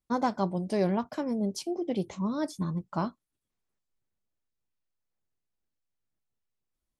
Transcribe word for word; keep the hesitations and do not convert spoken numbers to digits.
하다가 먼저 연락하면은 친구들이 당황하진 않을까?